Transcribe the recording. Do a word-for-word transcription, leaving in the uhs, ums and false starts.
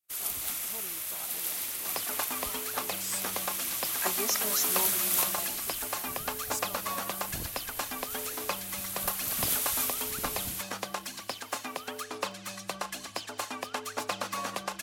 А если я снова не могу?